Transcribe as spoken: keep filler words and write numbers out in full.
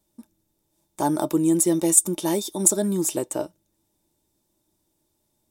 Dann abonnieren Sie am besten gleich unseren Newsletter.